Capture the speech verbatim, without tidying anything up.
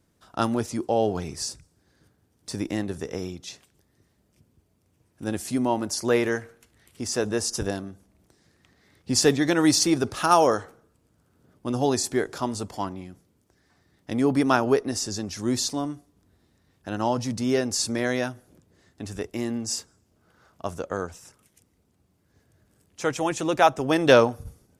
I'm with you always to the end of the age. And then a few moments later, he said this to them. He said, you're going to receive the power when the Holy Spirit comes upon you. And you'll be my witnesses in Jerusalem and in all Judea and Samaria and to the ends of the earth. Church, I want you to look out the window